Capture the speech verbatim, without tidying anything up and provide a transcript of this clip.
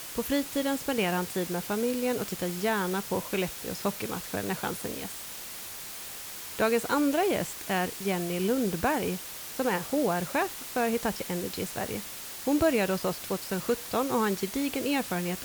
På fritiden spenderar han tid med familjen och tittar gärna på Skellefteås hockeymatcher när chansen ges. Dagens andra gäst är Jenny Lundberg som är H R-chef för Hitachi Energy i Sverige. Hon började hos oss tjugohundrasjutton och har en gedigen erfarenhet